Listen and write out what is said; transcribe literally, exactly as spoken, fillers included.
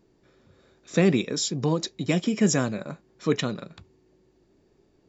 Thaddeus bought Yakikazana for Chana.